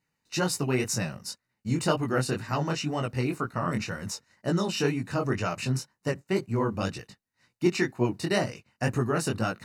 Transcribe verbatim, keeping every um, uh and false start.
Just the way it sounds. You tell Progressive how much you want to pay for car insurance, and they'll show you coverage options that fit your budget. Get your quote today at Progressive dot